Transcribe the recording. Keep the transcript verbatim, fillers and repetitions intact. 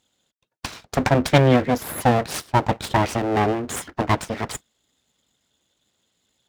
to continue his search for the treasure meant that he had